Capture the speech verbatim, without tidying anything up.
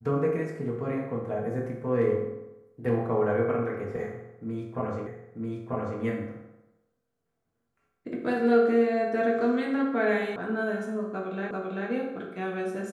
¿Dónde crees que yo podría encontrar ese tipo de, de vocabulario para enriquecer mi conocimiento, mi conocimiento? Y pues lo que te recomiendo para ir hablando de ese vocabulario, vocabulario, porque a veces